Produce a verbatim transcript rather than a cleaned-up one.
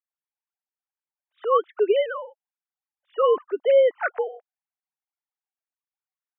松竹芸能、松福亭左近。